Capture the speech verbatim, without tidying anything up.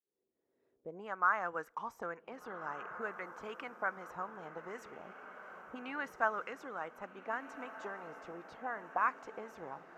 But Nehemiah was also an Israelite who had been taken from his homeland of Israel. He knew his fellow Israelites had begun to make journeys to return back to Israel,